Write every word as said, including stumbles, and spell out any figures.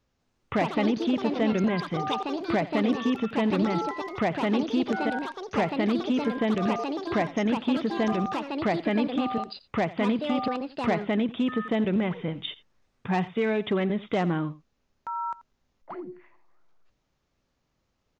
Press any key to send a message. Press any key to send a message. Press any key to send. Press any key to send a message. Press any key to send a. Press any key to. Press any key to. Press any key to send a message. Press zero to end this demo.